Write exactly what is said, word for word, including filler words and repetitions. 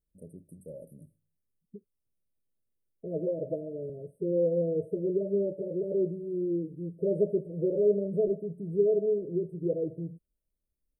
da tutti i giorni. Ah, guarda, se, se vogliamo parlare di, di cose che vorrei mangiare tutti i giorni, io ti direi pizza.